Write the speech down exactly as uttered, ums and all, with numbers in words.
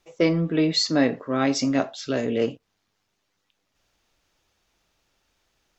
thin blue smoke rising up slowly.